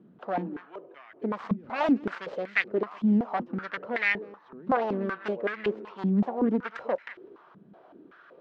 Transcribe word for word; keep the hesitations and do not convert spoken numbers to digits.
In a surprise decision that would have seen the hot under the collar, Brian made bigger with pins over the top.